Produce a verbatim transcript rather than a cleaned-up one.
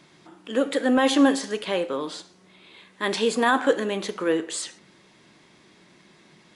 looked at the measurements of the cables, and he's now put them into groups.